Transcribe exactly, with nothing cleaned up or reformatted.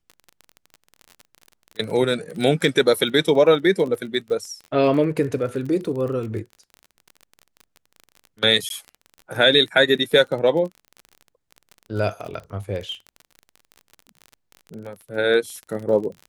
بنقول إن ممكن تبقى في البيت وبره البيت ولا في البيت بس؟ اه ممكن تبقى في البيت وبره البيت. ماشي. هل الحاجة دي فيها كهرباء؟ لا لا ما فيهاش. ما فيهاش كهرباء.